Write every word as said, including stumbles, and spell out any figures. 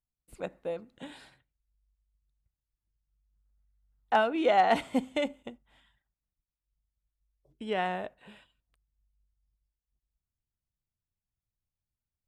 with them. Oh yeah. Yeah.